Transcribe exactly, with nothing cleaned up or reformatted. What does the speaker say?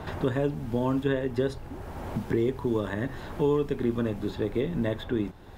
तो help bond जो है जस्ट ब्रेक हुआ है और तकरीबन एक दूसरे के नेक्स्ट टू